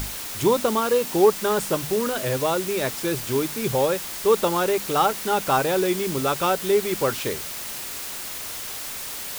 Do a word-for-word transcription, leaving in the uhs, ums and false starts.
જો તમારે કોર્ટના સંપૂર્ણ અહેવાલની ઍક્સેસ જોઈતી હોય તો તમારે ક્લાર્કના કાર્યાલયની મુલાકાત લેવી પડશે.